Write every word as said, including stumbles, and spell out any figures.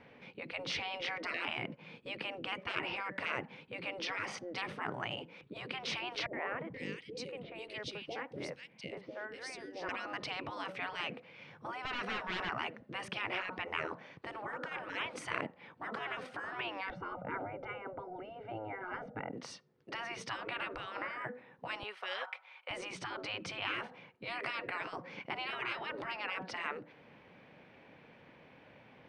You can change your diet. You can get that haircut. You can dress differently. You can change your attitude. You can change your perspective. If surgery is not on the table, if you're like, well, even if I want it, like, this can't happen now, then work on mindset. Work on affirming yourself every day and believing your husband. Does he still get a boner when you fuck? Is he still D T F? You're a good girl. And you know what? I would bring it up to him.